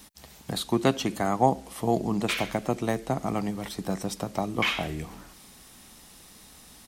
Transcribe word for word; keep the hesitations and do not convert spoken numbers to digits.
Nascut a Chicago, fou un destacat atleta a la Universitat Estatal d'Ohio.